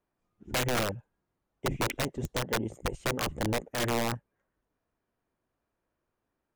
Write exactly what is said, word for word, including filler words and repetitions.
Very well. If you'd like to start an inspection of the lab area,